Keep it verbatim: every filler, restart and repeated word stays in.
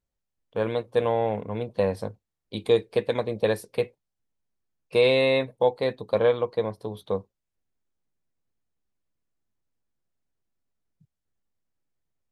Realmente no, no me interesa. ¿Y qué, qué tema te interesa? ¿Qué, qué enfoque de tu carrera es lo que más te gustó?